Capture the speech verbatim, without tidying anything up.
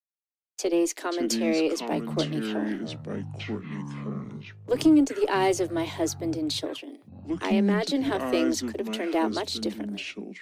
Today's commentary Today's is by Courtney Cohen. Is by Courtney Cohen. Looking into the eyes of my husband and children, Looking I imagine how things could have turned out much differently.